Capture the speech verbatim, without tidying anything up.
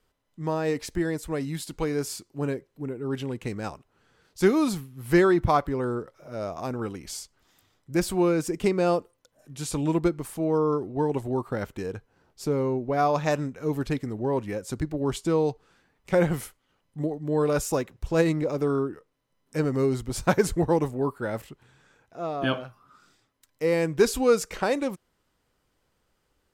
my experience when I used to play this when it when it originally came out. So it was very popular uh, on release. This was it came out just a little bit before World of Warcraft did. So WoW hadn't overtaken the world yet. So people were still kind of more more or less like playing other M M Os besides World of Warcraft. Uh, yep. And this was kind of